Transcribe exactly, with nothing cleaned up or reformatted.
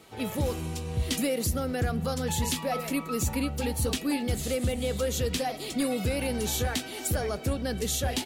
И вот дверь с номером два ноль шесть пять. Хриплый скрип, лицо пыль, нет времени выжидать. Неуверенный шаг, стало трудно дышать.